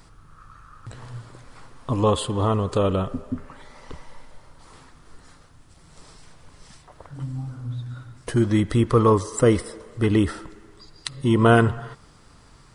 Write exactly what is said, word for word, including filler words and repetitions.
Allah subhanahu wa ta'ala to the people of faith, belief, Iman,